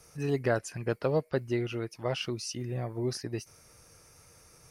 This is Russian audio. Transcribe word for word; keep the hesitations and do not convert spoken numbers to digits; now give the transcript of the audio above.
Делегация готова поддерживать Ваши усилия в русле достижения